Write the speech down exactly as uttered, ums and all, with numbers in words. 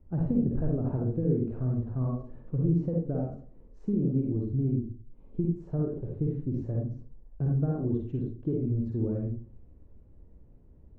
I think the peddler had a very kind heart, for he said that, seeing it was me, he'd sell it for fifty cents, and that was just giving it away.